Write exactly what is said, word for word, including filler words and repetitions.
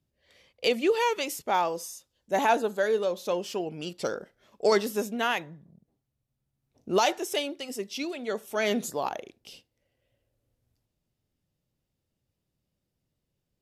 If you have a spouse that has a very low social meter or just does not like the same things that you and your friends like,